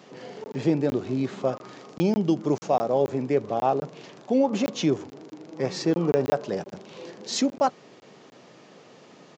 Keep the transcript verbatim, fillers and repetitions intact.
vendendo rifa, indo para o farol vender bala, com o objetivo, é ser um grande atleta. Se o